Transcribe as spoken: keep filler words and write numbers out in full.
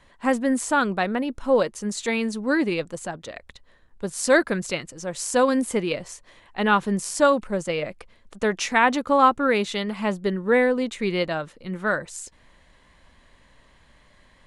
has been sung by many poets in strains worthy of the subject, but circumstances are so insidious and often so prosaic that their tragical operation has been rarely treated of in verse.